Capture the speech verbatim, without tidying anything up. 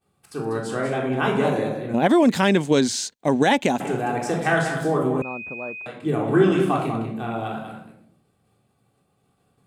It works, right? I mean, I get it. You know, everyone kind of was a wreck after that, except Harrison Ford, who went on to, like, you know, really fucking, uh,